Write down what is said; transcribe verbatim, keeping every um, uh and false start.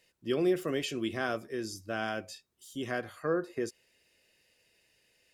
The only information we have is that he had hurt his